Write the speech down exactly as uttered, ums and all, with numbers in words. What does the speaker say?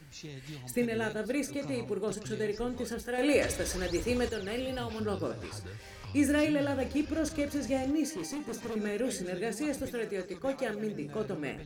Στην Ελλάδα βρίσκεται η Υπουργός Εξωτερικών της Αυστραλίας. Θα συναντηθεί με τον Έλληνα ομολογό της. Ισραήλ, Ελλάδα, Κύπρο, σκέψεις για ενίσχυση της τριμερούς συνεργασίας στο στρατιωτικό και αμυντικό τομέα.